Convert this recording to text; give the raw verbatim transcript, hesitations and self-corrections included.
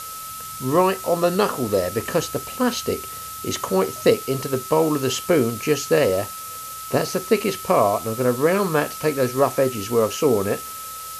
right on the knuckle there, because the plastic is quite thick into the bowl of the spoon just there. That's the thickest part, and I'm going to round that to take those rough edges where I've sawn it.